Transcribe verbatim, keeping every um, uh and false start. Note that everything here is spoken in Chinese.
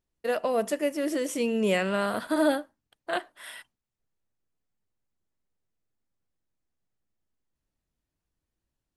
觉得哦，这个就是新年了。